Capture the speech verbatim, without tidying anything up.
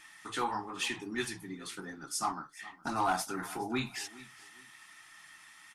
switch over and we're going to shoot the music videos for the end of the summer in the last three or four weeks.